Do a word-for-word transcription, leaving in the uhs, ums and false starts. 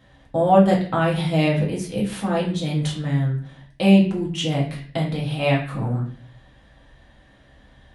All that I have is a fine gentleman, a bootjack, and a hair comb.